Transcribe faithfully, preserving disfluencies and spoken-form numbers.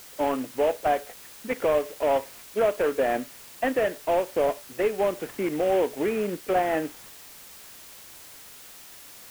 on Vopak because of Rotterdam, and then also they want to see more green plants